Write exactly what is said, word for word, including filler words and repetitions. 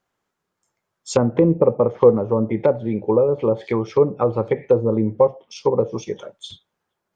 S'entén per persones o entitats vinculades les que ho són als efectes de l'impost sobre societats.